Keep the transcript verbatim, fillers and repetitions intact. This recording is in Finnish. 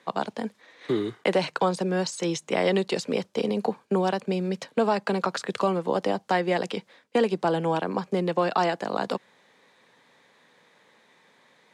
varten. Hmm. Että ehkä on se myös siistiä. Ja nyt jos miettii niin kuin nuoret mimmit, no vaikka ne kaksikymmentäkolmevuotiaat tai vieläkin, vieläkin paljon nuoremmat, niin ne voi ajatella, että